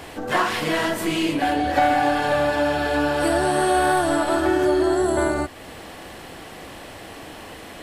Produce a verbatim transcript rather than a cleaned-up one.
تحيا فينا الآن.